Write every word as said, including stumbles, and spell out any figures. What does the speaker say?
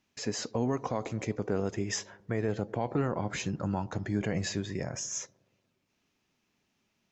Its overclocking capabilities made it a popular option among computer enthusiasts.